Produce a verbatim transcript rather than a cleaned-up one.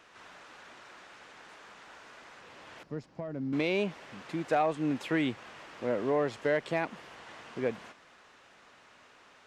First part of May two thousand three, we're at Roar's Bear Camp. We got